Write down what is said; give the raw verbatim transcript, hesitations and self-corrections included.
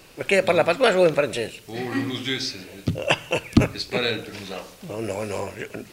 Perché parla patois o in francese? Oh, nous deux, c'est pareil per nous. Non, non, non.